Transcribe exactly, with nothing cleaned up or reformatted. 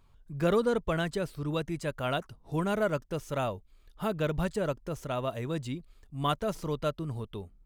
गरोदरपणाच्या सुरुवातीच्या काळात होणारा रक्तस्राव हा गर्भाच्या रक्तस्रावाऐवजी मातास्रोतातून होतो.